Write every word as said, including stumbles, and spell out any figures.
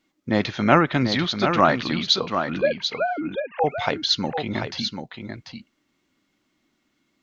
Native Americans Native used Americans the dried leaves of dried leaves of or pipe smoking, or pipe and, tea. smoking and tea.